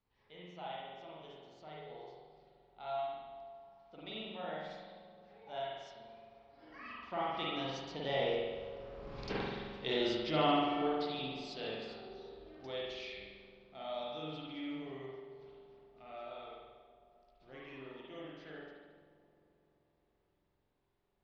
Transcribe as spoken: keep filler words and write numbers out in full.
insight in some of his disciples. Um, the main verse that's prompting this today is John fourteen six, which uh, those of you who uh, regularly go to church